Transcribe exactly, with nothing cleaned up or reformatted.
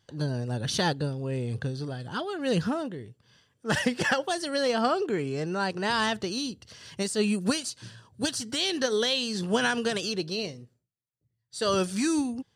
gun, like a shotgun wedding, because like I wasn't really hungry. Like I wasn't really hungry, and like now I have to eat, and so you which which then delays when I'm gonna eat again. So if you